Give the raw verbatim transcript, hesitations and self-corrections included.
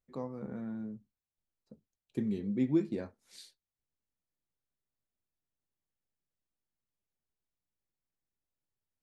có uh, kinh nghiệm bí quyết gì không?